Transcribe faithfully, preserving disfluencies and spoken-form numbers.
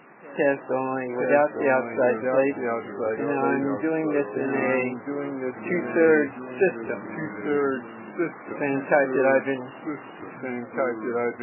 Test only, without the outside plate. Now I'm doing this in a two-thirds system. Two-thirds system. Same type that I've been. Same type that I've been.